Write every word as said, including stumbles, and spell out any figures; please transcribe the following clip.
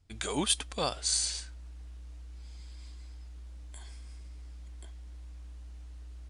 Ghost Bus.